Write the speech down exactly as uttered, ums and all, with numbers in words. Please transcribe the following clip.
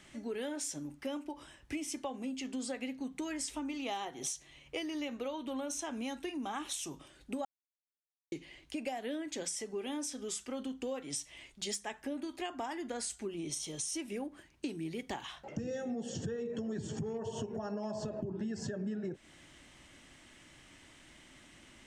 Segurança no campo, principalmente dos agricultores familiares. Ele lembrou do lançamento em março do que garante a segurança dos produtores, destacando o trabalho das polícias civil e militar. Temos feito um esforço com a nossa polícia militar